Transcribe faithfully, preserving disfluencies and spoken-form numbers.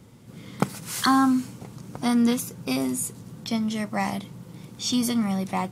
Um, and this is Gingerbread. She's in really bad